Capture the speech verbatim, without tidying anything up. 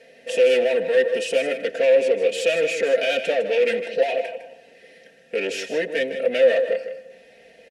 Say they want to break the Senate because of a sinister anti-voting plot that is sweeping America.